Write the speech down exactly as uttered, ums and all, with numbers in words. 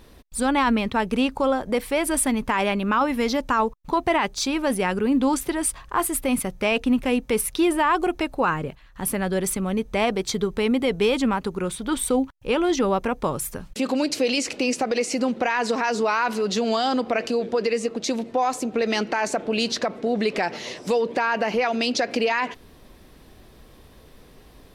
Zoneamento agrícola, defesa sanitária animal e vegetal, cooperativas e agroindústrias, assistência técnica e pesquisa agropecuária. A senadora Simone Tebet, do P M D B de Mato Grosso do Sul, elogiou a proposta. Fico muito feliz que tenha estabelecido um prazo razoável de um ano para que o Poder Executivo possa implementar essa política pública voltada realmente a criar